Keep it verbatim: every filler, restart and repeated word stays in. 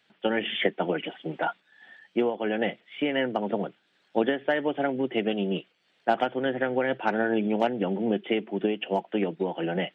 선을 실시했다고 밝혔습니다. 이와 관련해 씨엔엔 방송은 어제 사이버사령부 대변인이 나가소네 사령관의 발언을 인용한 영국 매체의 보도의 정확도 여부와 관련해